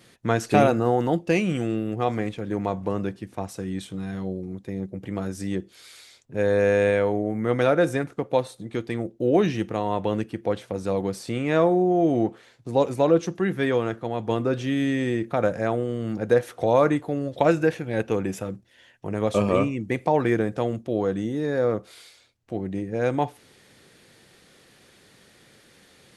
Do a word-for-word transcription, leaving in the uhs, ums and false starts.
Mas, cara, Sim. não, não tem um, realmente ali uma banda que faça isso, né? Ou tenha com primazia. É, o meu melhor exemplo que eu posso, que eu tenho hoje pra uma banda que pode fazer algo assim é o Slo- Slaughter to Prevail, né? Que é uma banda de, cara, é um é deathcore com quase death metal ali, sabe? É um negócio Aham. bem, bem pauleira. Então, pô, ali é, pô, ali é uma